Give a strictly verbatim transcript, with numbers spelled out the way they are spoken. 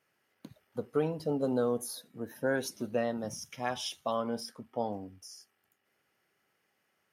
The print on the notes refers to them as cash bonus coupons.